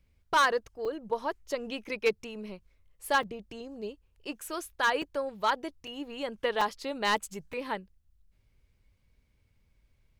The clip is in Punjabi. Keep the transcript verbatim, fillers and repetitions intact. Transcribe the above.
ਭਾਰਤ ਕੋਲ ਬਹੁਤ ਚੰਗੀ ਕ੍ਰਿਕਟ ਟੀਮ ਹੈ। ਸਾਡੀ ਟੀਮ ਨੇ ਇੱਕ ਸੌ ਸਤਾਈ ਤੋਂ ਵੱਧ ਟੀਵੀ ਅੰਤਰਰਾਸ਼ਟਰੀ ਮੈਚ ਜਿੱਤੇ ਹਨ।